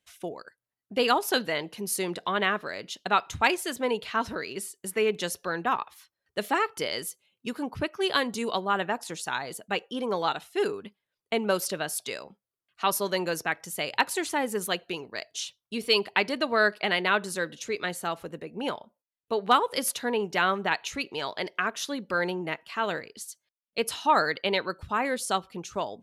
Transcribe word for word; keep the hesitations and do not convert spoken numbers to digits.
four. They also then consumed, on average, about twice as many calories as they had just burned off. The fact is, you can quickly undo a lot of exercise by eating a lot of food, and most of us do. Housel then goes back to say, exercise is like being rich. You think, I did the work and I now deserve to treat myself with a big meal. But wealth is turning down that treat meal and actually burning net calories. It's hard and it requires self-control,